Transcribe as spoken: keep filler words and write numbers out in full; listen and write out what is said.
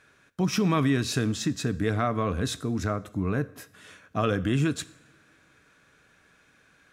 Po Šumavě jsem sice běhával hezkou řádku let, ale běžec